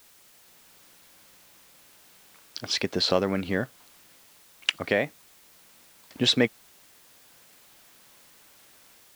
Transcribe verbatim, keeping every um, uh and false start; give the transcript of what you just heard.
Let's get this other one here. Okay. Just make